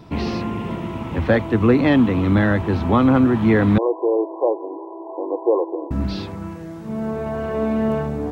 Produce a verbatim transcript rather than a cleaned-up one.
effectively ending America's one hundred year military presence in the Philippines.